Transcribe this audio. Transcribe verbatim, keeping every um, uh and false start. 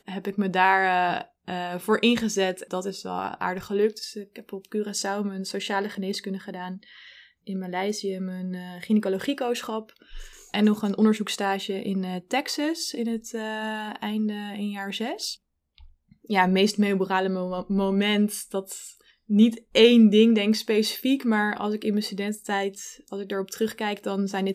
heb ik me daar uh, uh, voor ingezet. Dat is wel aardig gelukt. Dus ik heb op Curaçao mijn sociale geneeskunde gedaan. In Maleisië mijn uh, gynaecologiecoachschap. En nog een onderzoekstage in uh, Texas in het uh, einde in jaar zes. Ja, het meest memorabele mo- moment, dat niet één ding denk specifiek, maar als ik in mijn studententijd, als ik erop terugkijk, dan zijn dit